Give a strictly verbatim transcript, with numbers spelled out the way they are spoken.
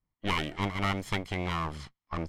yeah, and, and I'm thinking of I'm